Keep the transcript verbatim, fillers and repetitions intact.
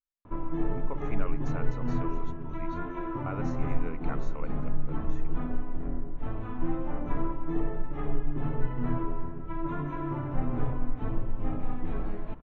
Un cop finalitzats els seus estudis, va decidir dedicar-se a la interpretació.